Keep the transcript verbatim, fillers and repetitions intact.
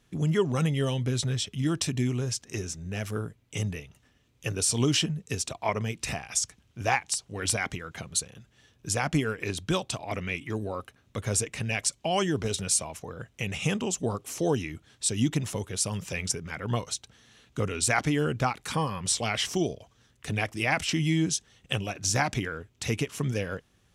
When you're running your own business, your to-do list is never ending. And the solution is to automate tasks. That's where Zapier comes in. Zapier is built to automate your work because it connects all your business software and handles work for you so you can focus on things that matter most. Go to zapier.com slash fool. Connect the apps you use and let Zapier take it from there.